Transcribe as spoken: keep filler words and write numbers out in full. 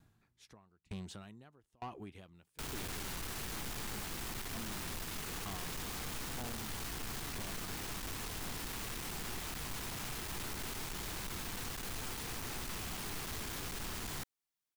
stronger teams. And I never thought we'd have an affiliate um,